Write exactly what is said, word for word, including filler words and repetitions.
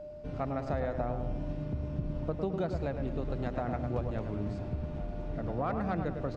Karena saya tahu petugas lab itu ternyata anak buahnya Bu Lisa. Dan one hundred percent